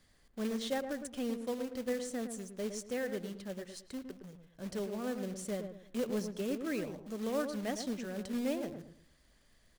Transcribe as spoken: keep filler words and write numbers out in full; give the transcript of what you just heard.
When the shepherds came fully to their senses, they stared at each other stupidly, until one of them said, "It was Gabriel, the Lord's messenger unto men."